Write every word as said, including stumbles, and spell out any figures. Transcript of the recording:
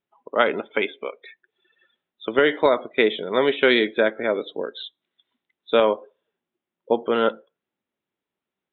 right in the Facebook. So very cool application. And let me show you exactly how this works. So open it,